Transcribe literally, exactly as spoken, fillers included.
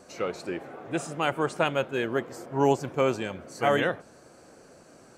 Show Steve. This is my first time at the Rick's Rural Symposium. Same How are here. You?